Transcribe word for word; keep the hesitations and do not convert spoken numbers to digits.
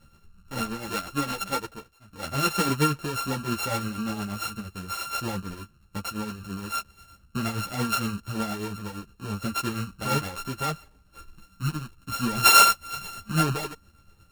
Oh, right, yeah. No, not politics. Yeah. And that's what the very first one we found in no one else is going to do globally. That's the order of it. You know, I was in Hawaii over the little country. Right? Yeah. No, but